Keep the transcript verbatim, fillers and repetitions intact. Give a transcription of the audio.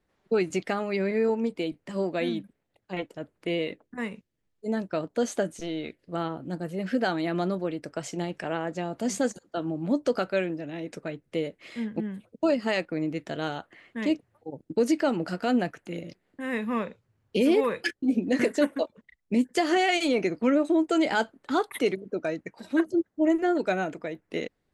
ごい時間を余裕を見て行った方がいいってうん。書いてあって、はい。で、なんか私たちは、なんか全然普段山登りとかしないから、じゃあ私たちだったらもうもっとかかるんじゃないとか言って、もううんうん。すごい早くに出たら、はい。結構ごじかんもかかんなくて、はいはい。すえ ごい。なんかちょっと、めっちゃ早いんやけど、これ本当にあ、合ってるとか言って、本当にこれなのかなとか言って、